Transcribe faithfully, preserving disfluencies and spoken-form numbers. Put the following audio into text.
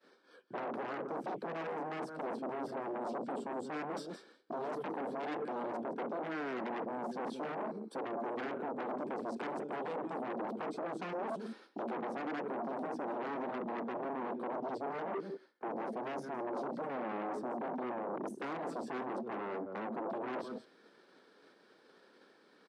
La importancia cada vez más que las ciudades y los municipios son sanas, y esto considera que la expectativa de la administración se mantendrá con políticas fiscales prudentes durante los próximos años y que a pesar de la contingencia derivada de la pandemia de COVID diecinueve, pues las finanzas del municipio se encuentran estables y sanas para, para continuar.